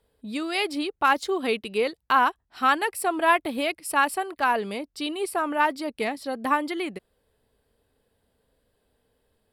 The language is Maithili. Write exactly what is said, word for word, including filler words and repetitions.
युएझी पाछू हटि गेल आ हानक सम्राट हेक शासनकालमे चीनी साम्राज्यकेँ श्रद्धांजलि देलनि।